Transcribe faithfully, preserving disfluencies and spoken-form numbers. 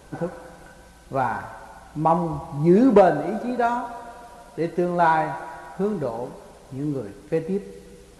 thức, và mong giữ bền ý chí đó để tương lai hướng độ những người kế tiếp.